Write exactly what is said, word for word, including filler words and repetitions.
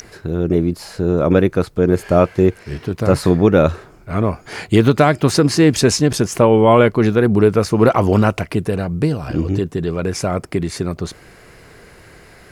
nejvíc Amerika, Spojené státy, ta svoboda. Ano, je to tak, to jsem si přesně představoval, jako že tady bude ta svoboda a ona taky teda byla, jo, ty, ty devadesátky, když si na to